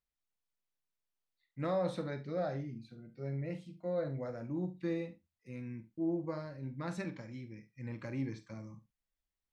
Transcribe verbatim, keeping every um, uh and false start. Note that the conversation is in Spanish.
No, sobre todo ahí, sobre todo en México, en Guadalupe, en Cuba, en- más en el Caribe, en el Caribe he estado.